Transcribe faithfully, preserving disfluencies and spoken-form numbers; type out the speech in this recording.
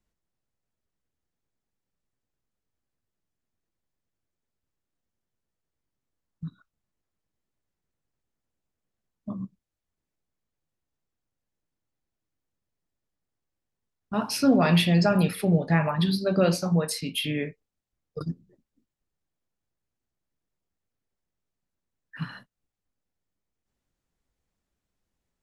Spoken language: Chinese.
嗯，啊，是完全让你父母带吗？就是那个生活起居。